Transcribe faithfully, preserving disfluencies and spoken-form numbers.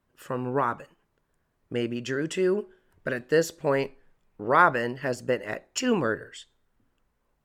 from Robin. Maybe Drew too, but at this point, Robin has been at two murders.